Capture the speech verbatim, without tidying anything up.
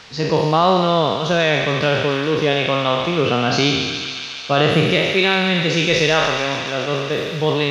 Ese Mao no, no se vaya a encontrar con Lucia ni con Nautilus, aún así parece que finalmente sí que será, porque las dos botlane